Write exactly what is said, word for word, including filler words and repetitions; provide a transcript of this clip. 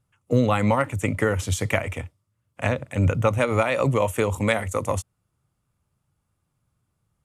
online marketing cursussen kijken. En dat hebben wij ook wel veel gemerkt. Dat als